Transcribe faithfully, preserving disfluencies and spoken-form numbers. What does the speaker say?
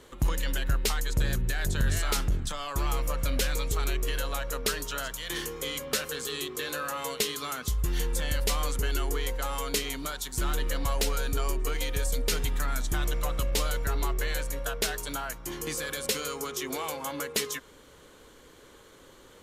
Quick and back her pockets, they have died to her son. Tall around, fuck them bands, I'm tryna get it like a brink truck. Eat breakfast, eat dinner, I don't eat lunch. Ten phones, been a week, I don't need much. Exotic in my wood, no boogie, this some cookie crunch. Had to call the plug, grab my parents, need that pack tonight. He said it's good, what you want, I'ma get you.